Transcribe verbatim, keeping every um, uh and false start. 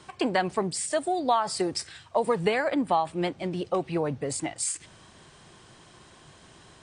protecting them from civil lawsuits over their involvement in the opioid business.